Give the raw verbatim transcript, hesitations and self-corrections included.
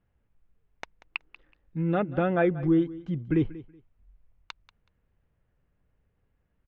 Nnadang ai bue ti bleh.